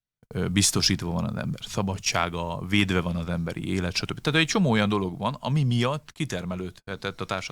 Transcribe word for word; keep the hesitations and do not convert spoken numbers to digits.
biztosítva van az ember szabadsága, védve van az emberi élet, stb. Tehát egy csomó olyan dolog van, ami miatt kitermelődhetett a társadalom.